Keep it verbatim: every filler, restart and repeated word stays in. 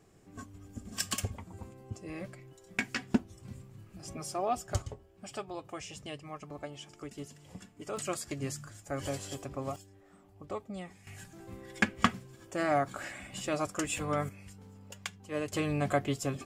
Так. У нас на салазках. Ну, чтобы было проще снять, можно было, конечно, открутить и тот жесткий диск. Тогда все это было удобнее. Так, сейчас откручиваю двигательный накопитель.